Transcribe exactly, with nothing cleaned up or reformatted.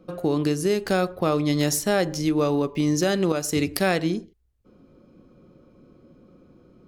kuongezeka kwa unyanyasaji wa wapinzani wa serikali